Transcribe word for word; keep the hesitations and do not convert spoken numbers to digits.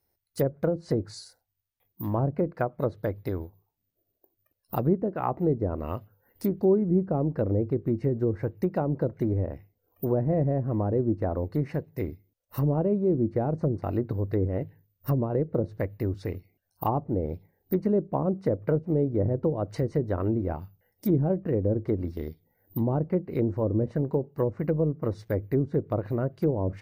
Chapter six, market کا perspective. ابھی تک آپ نے جانا کہ کوئی بھی کام کرنے کے پیچھے جو شکتی کام کرتی ہے وہ ہے ہمارے وچاروں کی شکتی۔ ہمارے یہ وچار سنچالت ہوتے ہیں ہمارے پرسپیکٹیو سے۔ آپ نے پچھلے پانچ چیپٹرز میں یہ تو اچھے سے جان لیا کہ ہر ٹریڈر کے لیے مارکیٹ انفارمیشن کو پروفیٹیبل پرسپیکٹیو سے پرکھنا کیوں آوشک